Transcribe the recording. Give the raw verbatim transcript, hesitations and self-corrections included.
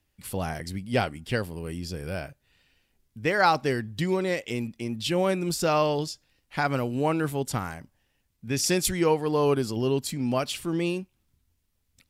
flags. We gotta be careful the way you say that. They're out there doing it and enjoying themselves, having a wonderful time. The sensory overload is a little too much for me.